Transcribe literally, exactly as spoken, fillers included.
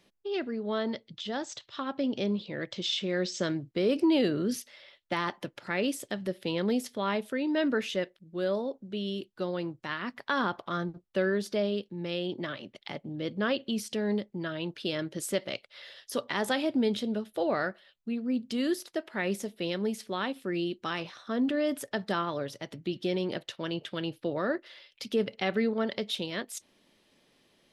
Hey everyone, just popping in here to share some big news that the price of the Families Fly Free membership will be going back up on Thursday, May ninth at midnight Eastern, nine p m Pacific. So as I had mentioned before, we reduced the price of Families Fly Free by hundreds of dollars at the beginning of twenty twenty-four to give everyone a chance